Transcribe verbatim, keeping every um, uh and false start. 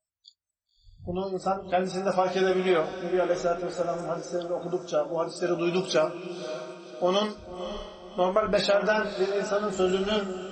Bunu insan kendisinde fark edebiliyor. Nebi Aleyhisselatü Vesselam'ın hadislerini okudukça, bu hadisleri duydukça onun normal beşerden bir insanın sözünün